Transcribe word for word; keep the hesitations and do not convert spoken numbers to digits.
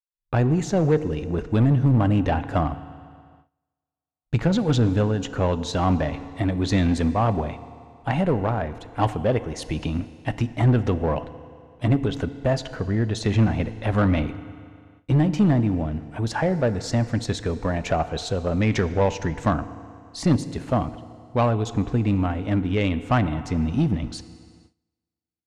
by Lisa Whitley with women who money dot com. Because it was a village called Zombe and it was in Zimbabwe, I had arrived, alphabetically speaking, at the end of the world, and it was the best career decision I had ever made. In nineteen ninety-one, I was hired by the San Francisco branch office of a major Wall Street firm, since defunct, while I was completing my M B A in finance in the evenings.